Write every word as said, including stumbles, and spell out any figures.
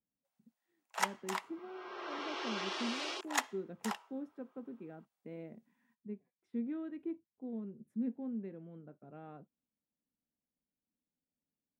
で、あと一番あれだったのが、木村航空が欠航しちゃった時があって、で、修行で結構詰め込んでるもんだから